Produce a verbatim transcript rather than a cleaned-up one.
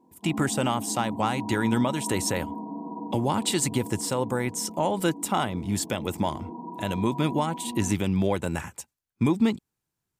fifty percent off site-wide during their Mother's Day sale. A watch is a gift that celebrates all the time you spent with Mom. And a Movement watch is even more than that. Movement